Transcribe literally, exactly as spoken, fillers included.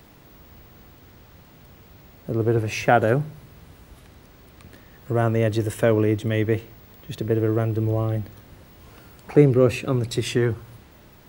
A little bit of a shadow around the edge of the foliage maybe, just a bit of a random line. Clean brush on the tissue,